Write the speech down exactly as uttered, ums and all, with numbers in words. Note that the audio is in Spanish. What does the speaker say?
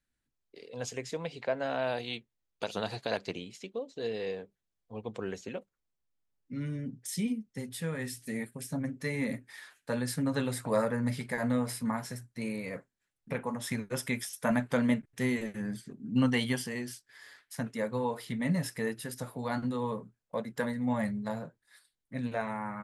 En la selección mexicana hay personajes característicos, eh, o algo por el estilo. Mm, sí, de hecho, este, justamente tal vez uno de los jugadores mexicanos más este, reconocidos que están actualmente, es- uno de ellos es Santiago Jiménez, que de hecho está jugando ahorita mismo en la, en la